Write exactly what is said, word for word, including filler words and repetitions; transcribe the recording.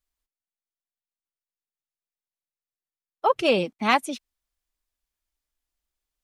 Okay, herzlich